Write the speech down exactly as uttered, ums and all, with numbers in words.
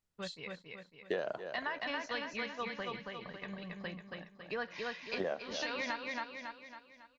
with you. With you. Yeah. yeah. In that yeah. case, like, you're still played, played, like, I'm being played, played, played. You like, you like, it, yeah. it shows you're not, you're not, you're not, you're not, you're not.